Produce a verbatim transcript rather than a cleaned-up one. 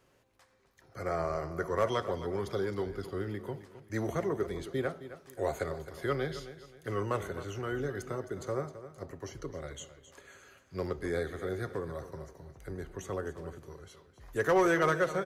para decorarla cuando uno está leyendo un texto bíblico, dibujar lo que te inspira o hacer anotaciones en los márgenes. Es una Biblia que está pensada a propósito para eso. No me pidáis referencias porque no las conozco. Es mi esposa la que conoce todo eso. Y acabo de llegar a casa